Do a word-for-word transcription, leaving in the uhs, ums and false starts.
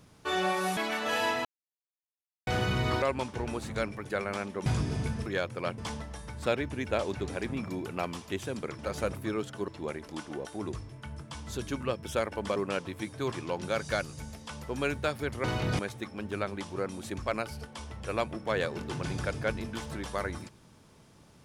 Dalam mempromosikan perjalanan pria telah sari berita untuk hari Minggu enam Desember atasan virus Kur dua ribu dua puluh. Sejumlah besar pembangunan di Victoria dilonggarkan. Pemerintah federal domestik menjelang liburan musim panas dalam upaya untuk meningkatkan industri pariwisata.